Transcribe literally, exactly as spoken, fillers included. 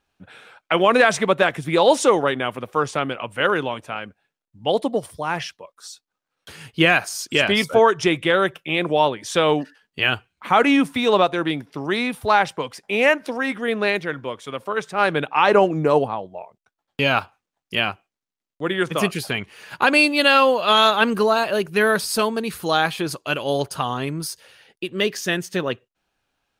I wanted to ask you about that because we also right now, for the first time in a very long time, multiple flash books. Yes. Yes. Speed Forward, Jay Garrick, and Wally. So yeah. How do you feel about there being three Flash books and three Green Lantern books for the first time in I don't know how long? Yeah. Yeah. What are your thoughts? It's interesting. I mean, you know, uh, I'm glad, like, there are so many Flashes at all times. It makes sense to, like,